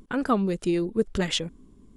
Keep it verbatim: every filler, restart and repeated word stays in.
and come with you with pleasure.